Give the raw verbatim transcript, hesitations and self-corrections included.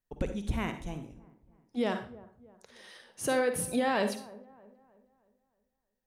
But you can't, can you? Yeah. So it's, yeah, it's